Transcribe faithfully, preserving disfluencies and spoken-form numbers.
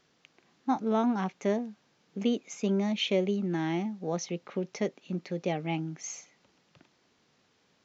not long after lead singer Shirley Nair was recruited into their ranks.